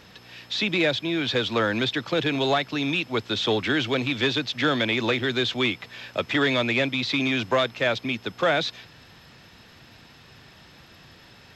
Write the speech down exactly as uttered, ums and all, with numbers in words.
C B S News has learned Mister Clinton will likely meet with the soldiers when he visits Germany later this week. Appearing on the N B C News broadcast Meet the Press,